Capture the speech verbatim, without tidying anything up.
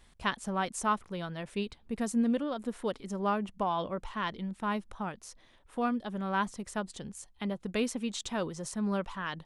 Cats alight softly on their feet because in the middle of the foot is a large ball or pad in five parts, formed of an elastic substance, and at the base of each toe is a similar pad.